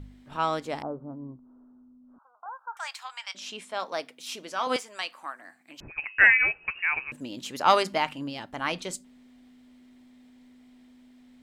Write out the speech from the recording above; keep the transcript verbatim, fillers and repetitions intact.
apologize, and probably told me that she felt like she was always in my corner, and she was me, and she was always backing me up, and I just